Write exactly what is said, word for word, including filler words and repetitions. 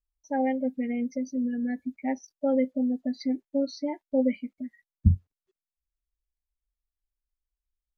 saben referencias emblemáticas o de connotación ósea o vegetal.